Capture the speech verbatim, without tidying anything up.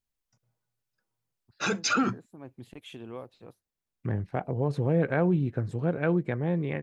لسه ما يتمسكش دلوقتي اصلا. ما ينفع، وهو صغير قوي، كان صغير قوي كمان يعني.